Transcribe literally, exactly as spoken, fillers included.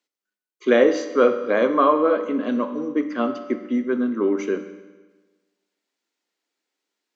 Kleist war Freimaurer in einer unbekannt gebliebenen Loge.